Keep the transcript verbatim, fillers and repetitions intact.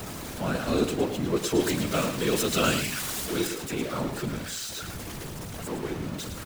I heard what you were talking about the other day with the alchemist. The wind